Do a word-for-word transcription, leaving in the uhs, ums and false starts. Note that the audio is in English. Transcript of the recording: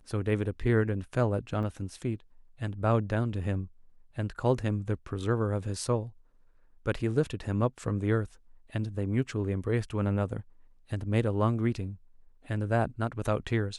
So David appeared and fell at Jonathan's feet, and bowed down to him, and called him the preserver of his soul. But he lifted him up from the earth, and they mutually embraced one another, and made a long greeting, and that not without tears.